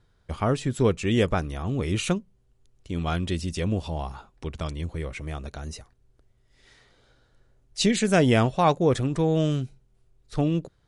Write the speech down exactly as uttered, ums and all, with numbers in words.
女孩去做职业伴娘为生。听完这期节目后啊，不知道您会有什么样的感想？其实在演化过程中，从